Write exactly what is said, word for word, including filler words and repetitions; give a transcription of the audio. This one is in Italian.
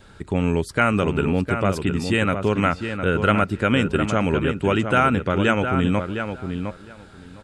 Con lo scandalo con del lo Monte Paschi di Siena torna eh, drammaticamente, diciamolo, di attualità. Ne parliamo con il, no-